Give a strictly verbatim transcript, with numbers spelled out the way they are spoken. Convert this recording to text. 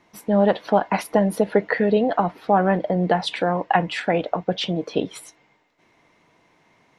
is noted for extensive recruiting of foreign industrial and trade opportunities.